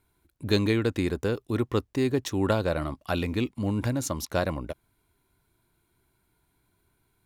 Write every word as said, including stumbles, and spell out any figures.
ഗംഗയുടെ തീരത്ത് ഒരു പ്രത്യേക ചൂഡാകരണം അല്ലെങ്കിൽ മുണ്ഡന സംസ്കാരമുണ്ട്.